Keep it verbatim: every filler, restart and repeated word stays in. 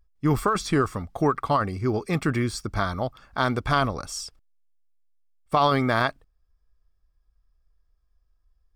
You'll first hear from Court Carney, who will introduce the panel and the panelists. Following that,